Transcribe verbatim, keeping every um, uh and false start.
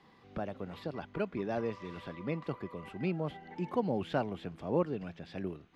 para conocer las propiedades de los alimentos que consumimos y cómo usarlos en favor de nuestra salud.